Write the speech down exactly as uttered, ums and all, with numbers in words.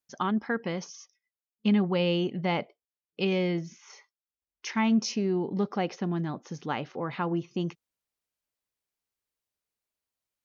on purpose in a way that is trying to look like someone else's life or how we think.